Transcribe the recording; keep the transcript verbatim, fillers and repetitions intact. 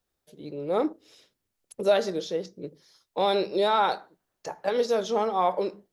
fliegen, ne? Solche Geschichten. Und ja, da hat mich dann schon auch, und